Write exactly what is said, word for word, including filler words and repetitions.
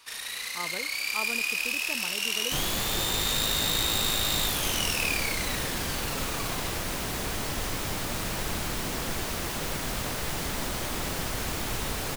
அவள் அவனுக்கு பிடித்த மனைவிகளில்